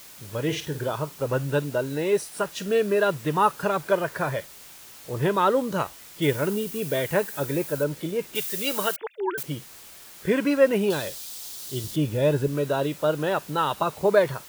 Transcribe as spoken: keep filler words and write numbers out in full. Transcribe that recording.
वरिष्ठ ग्राहक प्रबंधन दल ने सच में मेरा दिमाग खराब कर रखा है। उन्हें मालूम था कि रणनीति बैठक अगले कदम के लिए कितनी महत्वपूर्ण थी, फिर भी वे नहीं आए। इनकी गैर जिम्मेदारी पर मैं अपना आपा खो बैठा।